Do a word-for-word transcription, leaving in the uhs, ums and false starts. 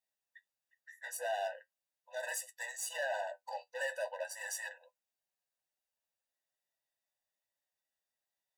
O sea, una resistencia completa, por así decirlo.